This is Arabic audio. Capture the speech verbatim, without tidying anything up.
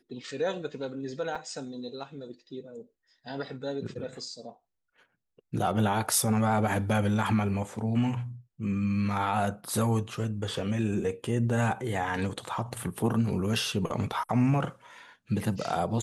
الفراخ بتبقى بالنسبة لي أحسن من اللحمة بكتير أوي. أنا بحبها بالفراخ الصراحة. لا بالعكس، انا بقى بحبها باللحمه المفرومه، مع تزود شويه بشاميل كده يعني، وتتحط في الفرن والوش يبقى متحمر. بتبقى بص